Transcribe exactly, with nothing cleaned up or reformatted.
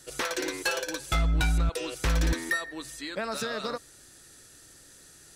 Ela chegou.